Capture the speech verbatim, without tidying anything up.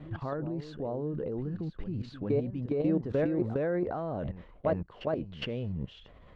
hardly swallowed a little piece when he began to feel very odd and quite changed.